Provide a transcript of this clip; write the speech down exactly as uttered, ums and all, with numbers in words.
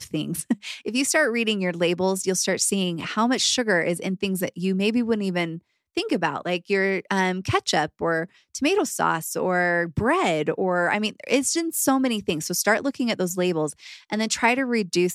things. If you start reading your labels, you'll start seeing how much sugar is in things that you maybe wouldn't even think about, like your um, ketchup or tomato sauce or bread, or, I mean, it's in so many things. So start looking at those labels and then try to reduce